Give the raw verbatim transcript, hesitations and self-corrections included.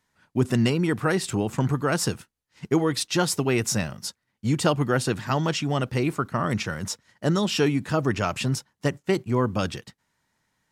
with the Name Your Price tool from Progressive. It works just the way it sounds. You tell Progressive how much you want to pay for car insurance, and they'll show you coverage options that fit your budget.